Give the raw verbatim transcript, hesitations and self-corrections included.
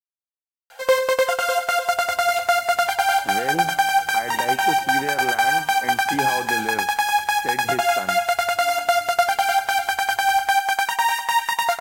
"Well, I'd like to see their land and see how they live," said his son.